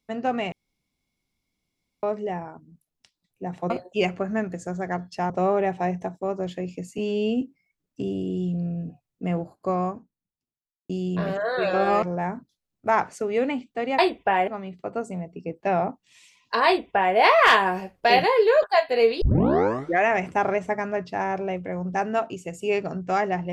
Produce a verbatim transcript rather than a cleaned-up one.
momento me la, la foto y después me empezó a sacar chat fotógrafa de esta foto, yo dije sí, y me buscó y me ah. escribió, va, subió una historia Ay, con mis fotos y me etiquetó. ¡Ay, pará! ¡Pará, sí. loca, atrevida! Y ahora me está resacando charla y preguntando y se sigue con todas las